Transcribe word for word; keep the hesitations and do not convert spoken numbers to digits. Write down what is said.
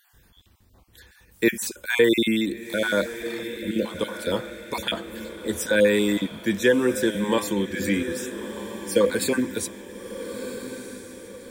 It's a, uh, I'm not a doctor, but it's a degenerative muscle disease. So as soon as